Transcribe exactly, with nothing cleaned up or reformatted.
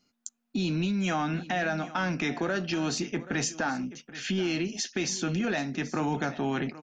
I Mignon erano anche coraggiosi e prestanti, fieri, spesso violenti e provocatori.